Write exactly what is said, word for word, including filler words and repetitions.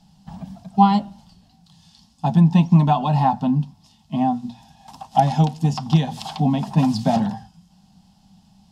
What? I've been thinking about what happened, and I hope this gift will make things better.